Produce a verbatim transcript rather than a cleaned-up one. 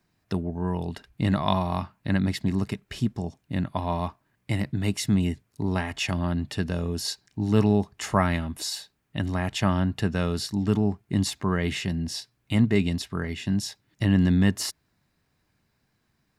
the world in awe, and it makes me look at people in awe, and it makes me latch on to those little triumphs and latch on to those little inspirations and big inspirations. And in the midst